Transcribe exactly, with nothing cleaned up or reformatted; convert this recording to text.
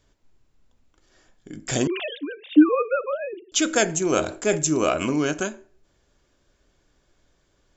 Конечно. Че, как дела? Как дела? Ну это...